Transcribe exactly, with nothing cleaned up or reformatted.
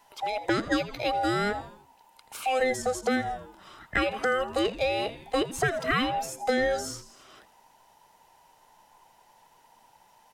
like in the voting system, I'd heard that, it, that sometimes there's